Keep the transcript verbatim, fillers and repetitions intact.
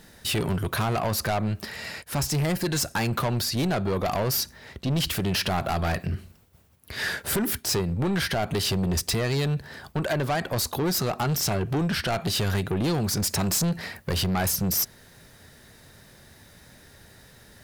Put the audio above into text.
und lokale Ausgaben fast die Hälfte des Einkommens jener Bürger aus, die nicht für den Staat arbeiten. fünfzehn bundesstaatliche Ministerien und eine weitaus größere Anzahl bundesstaatlicher Regulierungsinstanzen, welche meistens